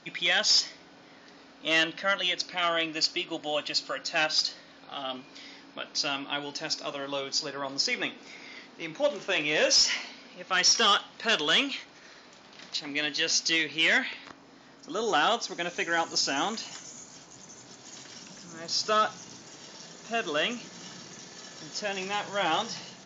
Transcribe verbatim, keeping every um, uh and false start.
U P S, and currently it's powering this Beagle board just for a test, um, but um, I will test other loads later on this evening. The important thing is, if I start pedaling, which I'm going to just do here, it's a little loud, so we're going to figure out the sound. When I start pedaling and turning that round,